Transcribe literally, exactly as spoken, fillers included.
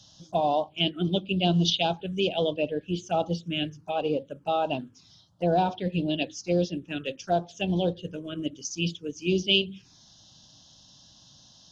fall, and when looking down the shaft of the elevator, he saw this man's body at the bottom. Thereafter, he went upstairs and found a truck similar to the one the deceased was using.